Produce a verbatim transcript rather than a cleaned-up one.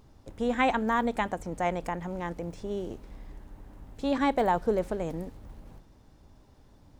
พี่ให้อำนาจในการตัดสินใจในการทำงานเต็มที่พี่ให้ไปแล้วคือ reference